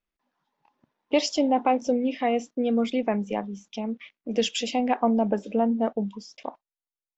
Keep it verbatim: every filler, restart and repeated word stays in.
Pierścień na palcu mnicha jest niemożliwym zjawiskiem, gdyż przysięga on na bezwzględne ubóstwo.